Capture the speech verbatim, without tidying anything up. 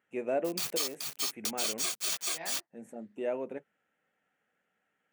quedaron tres que firmaron. ¿Ya? En Santiago tres.